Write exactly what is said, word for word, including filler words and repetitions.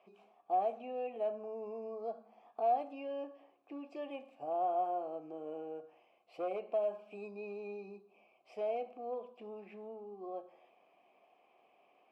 Adieu l'amour, adieu toutes les femmes, c'est pas fini, c'est pour toujours.